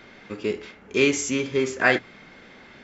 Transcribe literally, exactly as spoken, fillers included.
Okay, A C H I